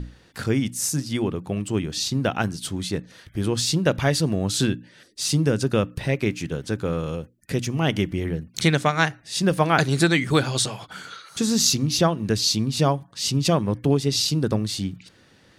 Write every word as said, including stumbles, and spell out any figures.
可以刺激我的工作有新的案子出现，比如说新的拍摄模式，新的这个 package 的这个可以去卖给别人，新的方案新的方案、哎、你真的语汇好手，就是行销，你的行销行销有没有多一些新的东西，